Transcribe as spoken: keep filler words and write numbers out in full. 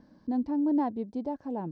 नोंथांमोना बिब्दि दाखालाम।